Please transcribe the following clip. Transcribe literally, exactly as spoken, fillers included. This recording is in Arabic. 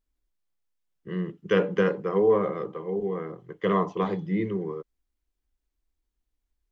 مم. ده ده ده هو ده هو بيتكلم عن صلاح الدين و...